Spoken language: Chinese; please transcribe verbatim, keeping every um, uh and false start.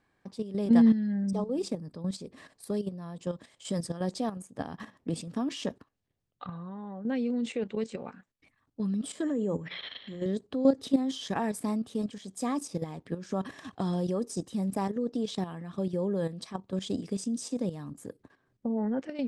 这一类的比较嗯。危险的东西，所以呢，就选择了这样子的旅行方式。哦，那一共去了多久啊？我们去了有十多天，十二三天，就是加起来，比如说，呃，有几天在陆地上，然后游轮差不多是一个星期的样子。哦，那它那